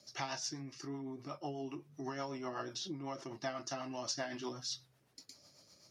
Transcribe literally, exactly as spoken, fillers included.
passing through the old rail yards north of downtown Los Angeles.